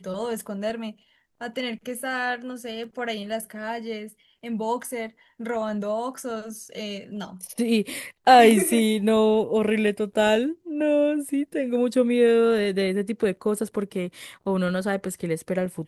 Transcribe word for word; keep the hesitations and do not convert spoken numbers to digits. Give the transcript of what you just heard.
todo, esconderme, a tener que estar, no sé, por ahí en las calles, en boxer, robando oxos, eh, no. Sí, ay, sí, no, horrible total. No, sí, tengo mucho miedo de, de ese tipo de cosas porque uno no sabe pues qué le espera al futuro.